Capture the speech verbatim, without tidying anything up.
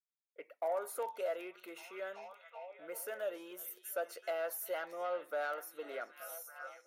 It also carried Christian missionaries such as Samuel Wells Williams.